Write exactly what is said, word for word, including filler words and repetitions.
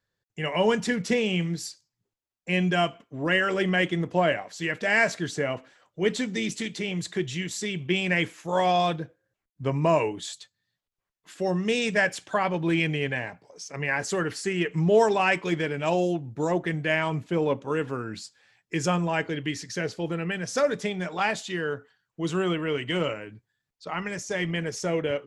you know, oh and two teams end up rarely making the playoffs. So you have to ask yourself, which of these two teams could you see being a fraud the most? For me, that's probably Indianapolis. I mean, I sort of see it more likely that an old, broken down Phillip Rivers is unlikely to be successful than a Minnesota team that last year was really, really good. So I'm going to say Minnesota